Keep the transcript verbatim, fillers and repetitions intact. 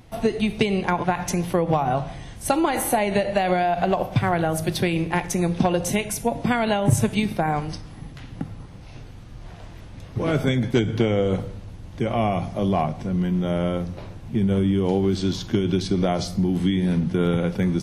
That you've been out of acting for a while. Some might say that there are a lot of parallels between acting and politics. What parallels have you found? Well, I think that uh, there are a lot. I mean, uh, you know, you're always as good as your last movie, and uh, I think the